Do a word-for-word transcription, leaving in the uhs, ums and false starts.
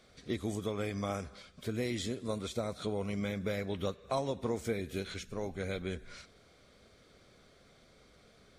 Ik hoef het alleen maar te lezen, want er staat gewoon in mijn Bijbel dat alle profeten gesproken hebben